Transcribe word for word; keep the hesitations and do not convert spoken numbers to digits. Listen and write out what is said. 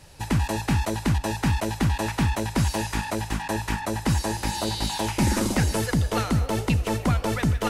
Got to simplify if you want to reply.